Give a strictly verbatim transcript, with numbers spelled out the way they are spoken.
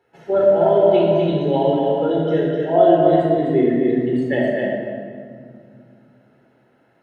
For all thinking involved, culture always prevailed during this festival.